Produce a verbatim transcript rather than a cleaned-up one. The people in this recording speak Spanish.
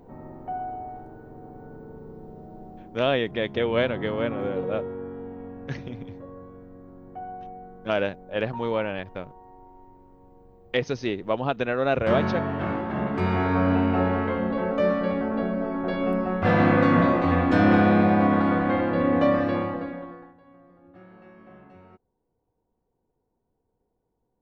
No, y qué, qué bueno, qué bueno, de verdad. No, eres, eres muy bueno en esto. Eso sí, vamos a tener una revancha.